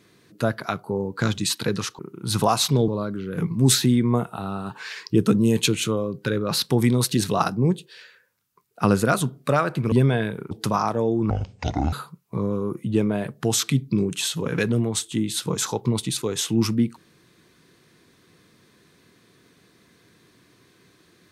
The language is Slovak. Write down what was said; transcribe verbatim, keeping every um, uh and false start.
tak ako každý stredoškolák s vlastnou volák, že musím a je to niečo, čo treba z povinnosti zvládnuť. Ale zrazu práve tým ideme tvárou na trh, ideme poskytnúť svoje vedomosti, svoje schopnosti, svoje služby